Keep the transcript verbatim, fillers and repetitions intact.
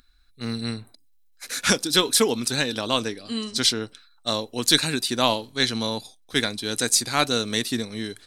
嗯嗯，就就其实我们昨天也聊到那个，嗯、就是呃，我最开始提到为什么会感觉在其他的媒体领域